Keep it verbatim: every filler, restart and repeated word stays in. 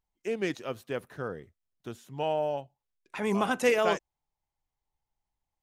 image of Steph Curry, the small. I mean, Monte uh, Ellis